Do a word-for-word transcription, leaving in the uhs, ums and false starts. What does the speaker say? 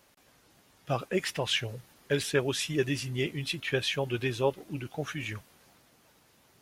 Par extension, elle sert aussi à désigner une situation de désordre ou de confusion.